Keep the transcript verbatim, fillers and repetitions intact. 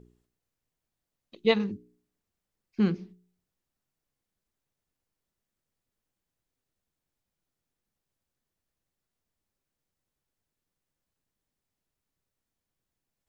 Ya, hı.